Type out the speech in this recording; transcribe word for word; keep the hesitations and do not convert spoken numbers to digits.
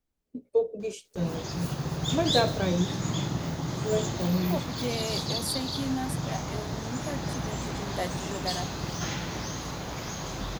um pouco distante, mas dá para ir. Não é tão Pô, porque eu sei que nas, eu nunca tive a oportunidade de jogar na